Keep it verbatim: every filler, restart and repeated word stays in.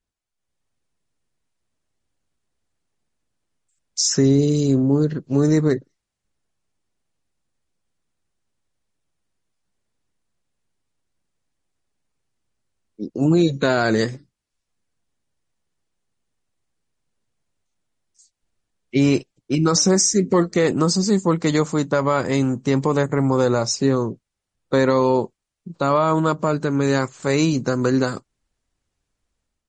Sí, muy, muy divertido. Muy Italia. Y, y no sé si porque, no sé si porque yo fui, estaba en tiempo de remodelación, pero estaba una parte media feíta, en verdad.